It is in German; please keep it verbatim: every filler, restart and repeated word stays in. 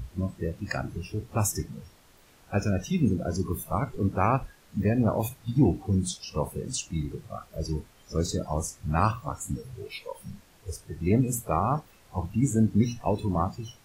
noch der gigantische Plastikmüll. Alternativen sind also gefragt und da werden ja oft Biokunststoffe ins Spiel gebracht, also solche aus nachwachsenden Rohstoffen. Das Problem ist da, auch die sind nicht automatisch